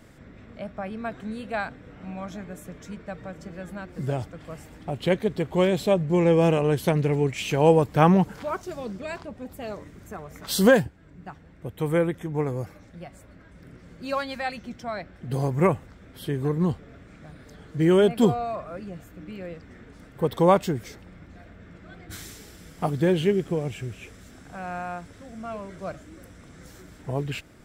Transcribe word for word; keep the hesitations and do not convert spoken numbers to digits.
E pa ima knjiga, može da se čita, pa će da znate zašto kosti. A čekajte, ko je sad bulevar Aleksandra Vučića? Ovo tamo? Počevo od Blata pa celo sad. Sve? Da. Pa to veliki bulevar. Jeste. I on je veliki čovjek. Dobro, sigurno. Bio je tu? Jeste, bio je. Kod Kovačevića? A gde živi Kovačević? Tu malo gore. Ovdje što?